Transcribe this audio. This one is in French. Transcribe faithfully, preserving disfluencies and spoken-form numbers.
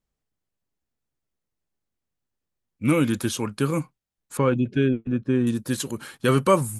Non, il était sur le terrain. Enfin, il était, il était, il était sur. Il n'y avait pas